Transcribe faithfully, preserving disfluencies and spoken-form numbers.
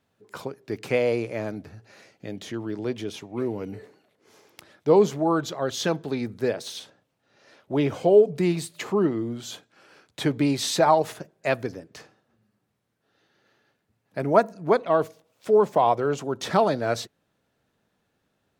decay and into religious ruin. Those words are simply this: we hold these truths to be self-evident. And what, what our forefathers were telling us,